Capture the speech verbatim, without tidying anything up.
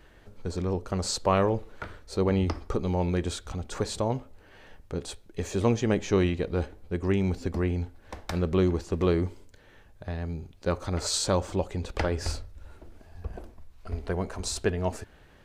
There's a little kind of spiral, so when you put them on they just kind of twist on. But if as long as you make sure you get the, the green with the green and the blue with the blue, um, they'll kind of self-lock into place and they won't come spinning off.